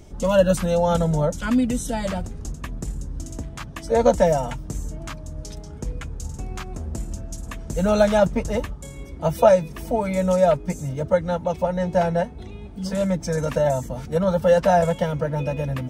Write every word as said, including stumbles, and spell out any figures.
Your mother just don't want no more? I me decide that. So you got tired? You know like you have pitney? At five, four you know you have pitney. You're pregnant back for them time there? No. So you make sure you got tired for. You know if you're tired you can't pregnant again anymore.